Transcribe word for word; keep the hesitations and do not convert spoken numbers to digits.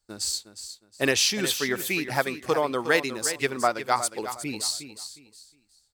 and as shoes for your feet, having put on the readiness given by the gospel of peace.